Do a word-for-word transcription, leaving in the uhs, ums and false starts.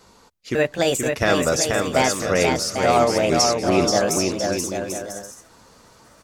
He replaced the canvas, canvas frames, doorways, windows, windows.